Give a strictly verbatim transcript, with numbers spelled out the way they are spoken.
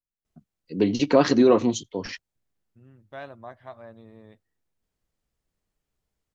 بلجيكا واخد يورو ألفين وستاشر. مم، فعلا معاك حق يعني.